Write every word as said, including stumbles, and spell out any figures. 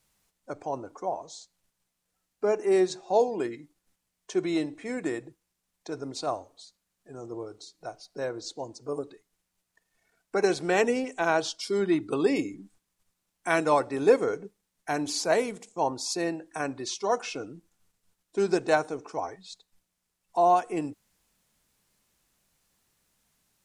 upon the cross, but is wholly to be imputed to themselves. In other words, that's their responsibility. But as many as truly believe and are delivered and saved from sin and destruction through the death of Christ are in